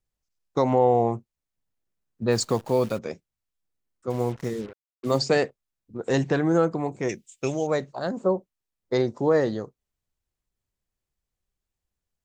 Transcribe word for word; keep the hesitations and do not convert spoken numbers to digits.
como descocótate, como que, no sé, el término es como que tú mueves tanto el cuello